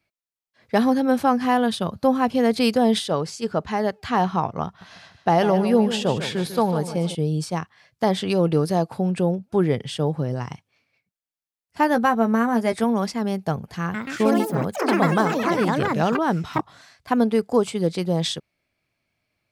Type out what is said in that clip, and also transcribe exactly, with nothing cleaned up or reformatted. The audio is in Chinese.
然后他们放开了手，动画片的这一段手戏可拍得太好了。白龙用手势送了千寻一下，但是又留在空中，不忍收回来。他的爸爸妈妈在钟楼下面等他，说你怎么这么慢，快一点，不要乱跑。他们对过去的这段时